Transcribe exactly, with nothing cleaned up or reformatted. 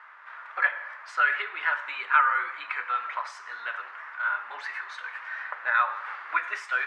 Okay, so here we have the Arrow EcoBurn Plus eleven uh, multi-fuel stove. Now, with this stove,